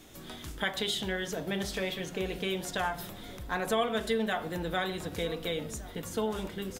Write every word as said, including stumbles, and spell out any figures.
practitioners, administrators, Gaelic Games staff, and it's all about doing that within the values of Gaelic Games. It's so inclusive.